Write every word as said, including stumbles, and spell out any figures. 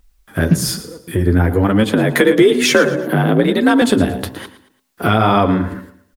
That's he did not go on to mention that. Could it be? Sure, uh, but he did not mention that. Um,